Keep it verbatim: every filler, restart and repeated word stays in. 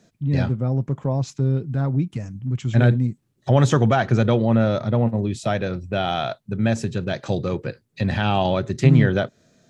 you know, yeah. develop across the that weekend, which was and really I, neat. I want to circle back because I don't want to I don't want to lose sight of the the message of that cold open and how at the ten year mm-hmm. that